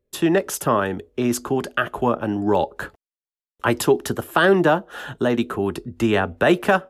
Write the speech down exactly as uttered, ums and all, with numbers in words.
to next time is called Aqua and Rock. I talked to the founder, a lady called Dia Baker,